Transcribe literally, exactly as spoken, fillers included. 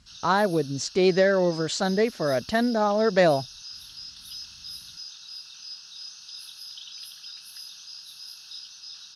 I wouldn't stay there over Sunday for a ten dollar bill.